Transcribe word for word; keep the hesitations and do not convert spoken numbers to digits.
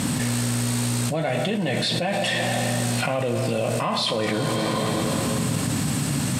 What I didn't expect out of the oscillator